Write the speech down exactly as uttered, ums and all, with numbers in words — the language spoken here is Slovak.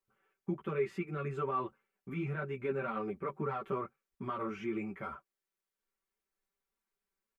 ku ktorej signalizoval výhrady generálny prokurátor Maroš Žilinka.